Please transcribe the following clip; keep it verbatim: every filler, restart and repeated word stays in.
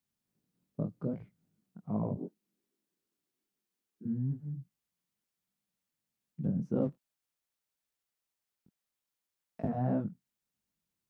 فكر. اه. مم. بالظبط. آم،